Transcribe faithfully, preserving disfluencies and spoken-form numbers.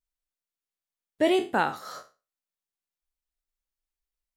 Prepare.